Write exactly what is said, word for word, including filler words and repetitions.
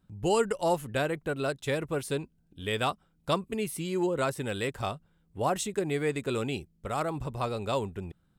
Board of డైరెక్టర్ల chairperson లేదా company CEO రాసిన లేఖ వార్షిక నివేదికలోని ప్రారంభ భాగంగా ఉంటుంది.